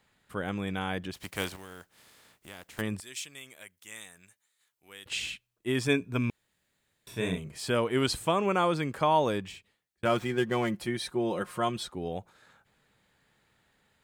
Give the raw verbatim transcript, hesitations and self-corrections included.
for Emily and I, just because we're, yeah, transitioning again, which isn't the thing. So it was fun when I was in college. I was either going to school or from school.